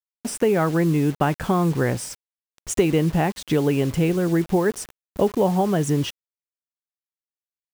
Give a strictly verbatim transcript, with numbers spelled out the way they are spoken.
they are renewed by Congress. State Impact's Jillian Taylor reports Oklahoma's insurance